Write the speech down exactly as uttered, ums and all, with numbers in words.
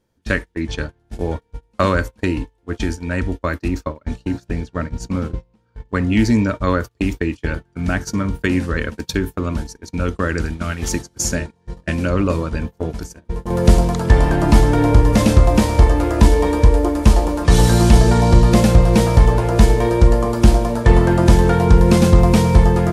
protect feature, or O F P, which is enabled by default and keeps things running smooth. When using the O F P feature, the maximum feed rate of the two filaments is no greater than ninety-six percent and no lower than four percent.